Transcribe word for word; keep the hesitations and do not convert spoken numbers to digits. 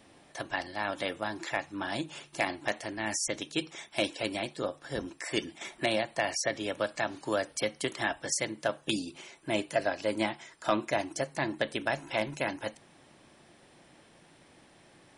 รัฐบาลลาวได้วางคาดหมายการพัฒนาเศรษฐกิจให้ขยายตัวเพิ่มขึ้นในอัตราเฉลี่ยบ่ต่ำกว่า เจ็ดจุดห้าเปอร์เซ็นต์ ต่อปีในตลอดระยะของการจัดตั้งปฏิบัติแผนการพัฒ